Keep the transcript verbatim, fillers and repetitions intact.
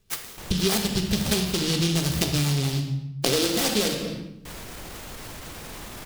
פגיעה בביטחון של ילדים ברחבי העולם. אבל אחד להם